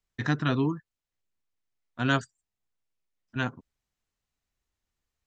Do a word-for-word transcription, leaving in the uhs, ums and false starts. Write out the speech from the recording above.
الدكاترة دول، أنا أنا